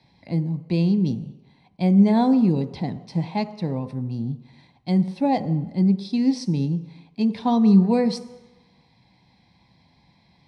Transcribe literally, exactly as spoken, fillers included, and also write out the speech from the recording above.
and obey me. And now you attempt to hector over me, and threaten and accuse me, and call me worse